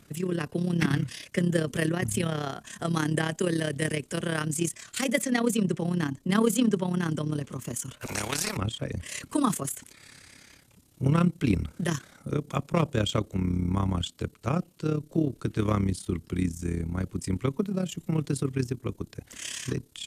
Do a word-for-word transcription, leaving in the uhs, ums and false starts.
interviul acum un an, când preluați mandatul de rector, am zis, haideți să ne auzim după un an. Ne auzim după un an, domnule profesor. Ne auzim, așa e. Cum a fost? Un an plin. Da. Aproape așa cum m-am așteptat, cu câteva mici surprize mai puțin plăcute, dar și cu multe surprize plăcute. Deci